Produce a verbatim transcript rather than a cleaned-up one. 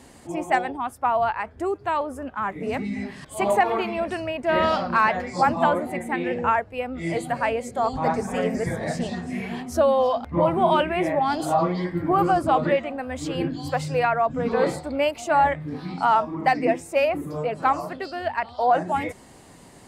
sixty-seven horsepower at two thousand R P M. six hundred seventy Newton meter at one thousand six hundred R P M is the highest torque that you see in this machine. So Volvo always wants whoever is operating the machine, especially our operators, to make sure uh, that they are safe, they are comfortable at all points.